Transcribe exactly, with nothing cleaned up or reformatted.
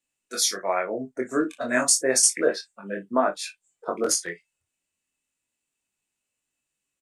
this revival, the group announced their split amid much publicity.